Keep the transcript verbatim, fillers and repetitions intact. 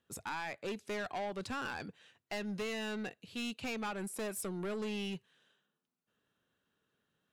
I ate there all the time. And then he came out and said some really